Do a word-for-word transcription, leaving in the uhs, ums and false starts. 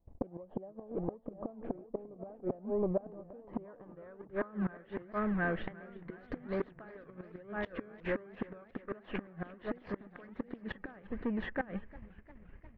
It was level, open country, all about them, all about dotted here and there with farmhouses, farmhouses, and in the distance they spied over villages, churches, blossoming houses, pointed to the sky, to the sky.